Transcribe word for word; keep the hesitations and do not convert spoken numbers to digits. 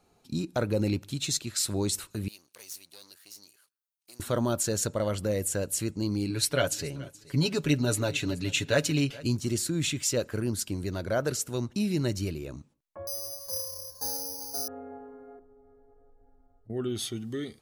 и органолептических свойств вин, произведенных из них. Информация сопровождается цветными иллюстрациями. Книга предназначена для читателей, интересующихся крымским виноградарством и виноделием. Волей судьбы